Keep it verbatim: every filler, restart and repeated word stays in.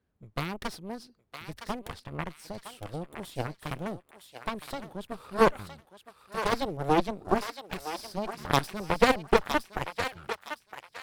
Bankas منٛز یِتھ کٔنۍ کسٹمرن سۭتۍ سلوک اوس یِوان کرنہٕ تمہِ سۭتۍ گوس بہٕ حٲران تِکیازِ مُلٲزِم اوس اسہِ سۭتۍ باسنہٕ بجاے بے کھوژ پٲٹھۍ